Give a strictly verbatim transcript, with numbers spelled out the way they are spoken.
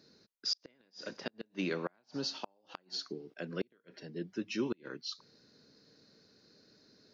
Stannis attended the Erasmus Hall High School and later attended the Juilliard School.